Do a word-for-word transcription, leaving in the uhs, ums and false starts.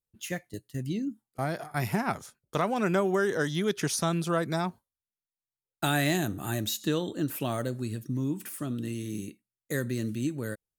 checked it. Have you? I, I have, but I want to know, where are you at your son's right now? I am. I am still in Florida. We have moved from the Airbnb where